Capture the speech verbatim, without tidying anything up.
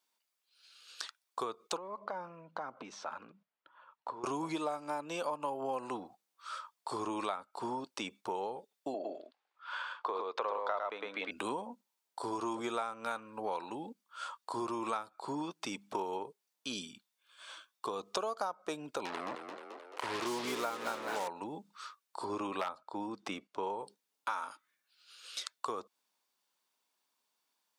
Gotra kang kapisan, guru wilangane ana wolu. Guru lagu tiba U. Gotra kaping pindho, guru wilangan wolu. Guru lagu tiba I. Gotra kaping telu, guru wilangan wolu. Guru lagu tiba A. Gotra